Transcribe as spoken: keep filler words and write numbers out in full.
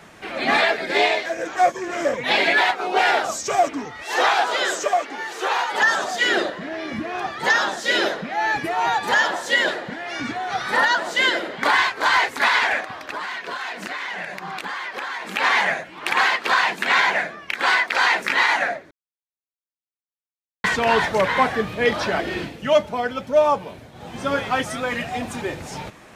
It never did. And it never will. And it never will. Struggle. Struggle. Struggle. Don't shoot. Don't shoot. Don't shoot. Don't shoot. Black lives matter. Black lives matter. Black lives matter. Black lives matter. Black lives matter. Souls for a fucking paycheck. You're part of the problem. These aren't isolated incidents.